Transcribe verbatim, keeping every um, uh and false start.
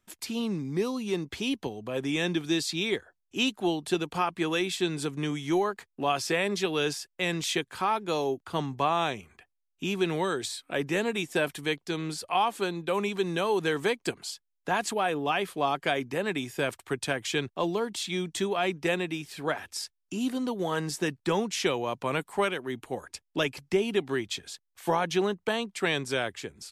fifteen million people by the end of this year, equal to the populations of New York, Los Angeles, and Chicago combined. Even worse, identity theft victims often don't even know they're victims. That's why LifeLock Identity Theft Protection alerts you to identity threats, even the ones that don't show up on a credit report, like data breaches, fraudulent bank transactions,